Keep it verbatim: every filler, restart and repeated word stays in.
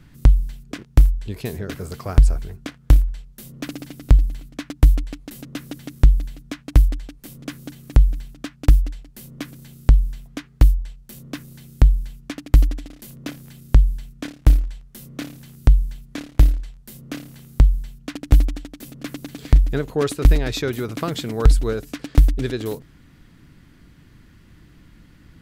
You can't hear it because the clap's happening. And of course, the thing I showed you with the function works with individual